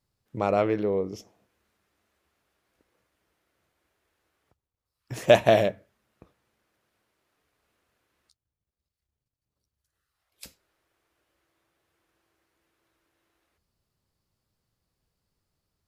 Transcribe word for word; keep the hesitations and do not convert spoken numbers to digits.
Maravilhoso.